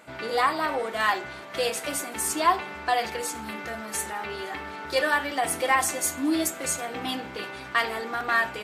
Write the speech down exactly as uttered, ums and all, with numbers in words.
la laboral, que es esencial para el crecimiento de nuestra vida. Quiero darle las gracias muy especialmente al Alma Mater,